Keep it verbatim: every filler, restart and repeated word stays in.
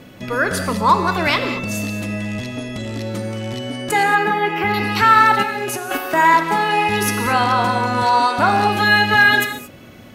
birds from all other animals. Delicate patterns of feathers grow all over birds.